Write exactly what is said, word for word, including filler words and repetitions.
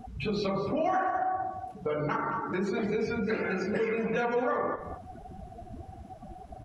to support the not. This is this is this is what this devil wrote.